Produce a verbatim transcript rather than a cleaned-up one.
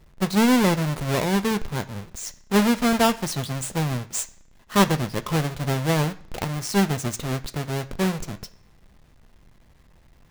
The jury led him through all the apartments, where he found officers and slaves, how that is according to their rank and the services to which they were appointed.